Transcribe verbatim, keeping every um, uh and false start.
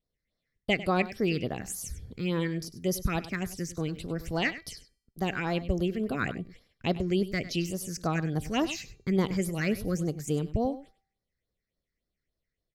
that God created us. And this podcast is going to reflect that I believe in God. I believe that Jesus is God in the flesh and that his life was an example